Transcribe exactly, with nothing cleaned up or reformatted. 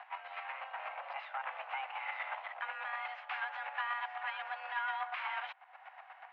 That's what I be thinking. I might as well jump out of plane with no parachute.